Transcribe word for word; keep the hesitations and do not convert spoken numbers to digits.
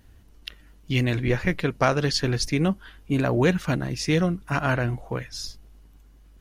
y en el viaje que el Padre Celestino y la huérfana hicieron a Aranjuez.